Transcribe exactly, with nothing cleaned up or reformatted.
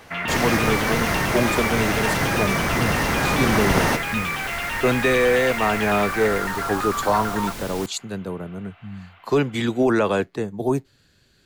주머니 보내주면 공천 보내주면 상공 시인되고. 음. 그런데 만약에 이제 거기서 저항군이 있다라고 친단다고 그러면은 음. 그걸 밀고 올라갈 때 뭐 거기